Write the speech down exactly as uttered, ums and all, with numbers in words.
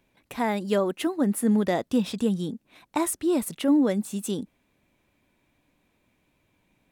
看有中文字幕的电视电影 S B S 中文集锦。